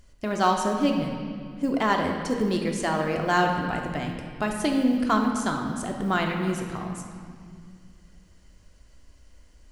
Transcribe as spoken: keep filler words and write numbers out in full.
There was also Hignon, who added to the meager salary allowed him by the bank by singing comic songs at the minor music halls.